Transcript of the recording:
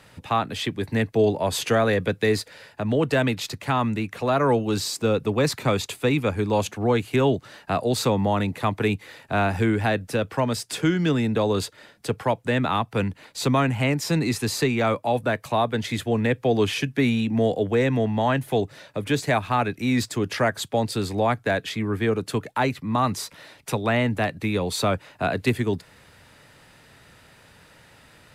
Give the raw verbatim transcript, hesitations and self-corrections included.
partnership with Netball Australia, but there's uh, more damage to come. The collateral was the, the West Coast Fever, who lost Roy Hill, uh, also a mining company, uh, who had uh, promised two million dollars to prop them up. And Simone Hansen is the C E O of that club, and she's warned netballers should be more aware, more mindful of just how hard it is to attract sponsors like that. She revealed it took eight months to land that deal, so uh, a difficult